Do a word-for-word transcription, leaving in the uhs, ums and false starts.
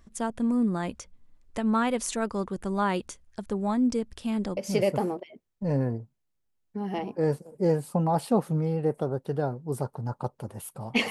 puts out the moonlight that might have struggled with the light of the one dip candle. 知れたので。ええはい。え、え、その足を踏み入れただけではうざくなかったですか？